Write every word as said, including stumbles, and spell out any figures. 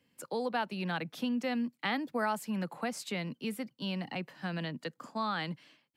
It's all about the United Kingdom, and we're asking the question, is it in a permanent decline?